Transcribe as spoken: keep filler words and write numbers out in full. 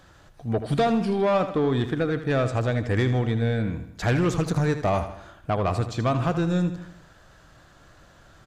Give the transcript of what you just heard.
뭐 구단주와 또 이 필라델피아 사장인 데릴 모리는 잔류를 설득하겠다라고 나섰지만 하드는